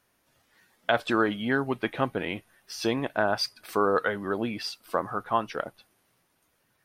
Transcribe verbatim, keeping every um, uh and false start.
After a year with the company, Singh asked for a release from her contract.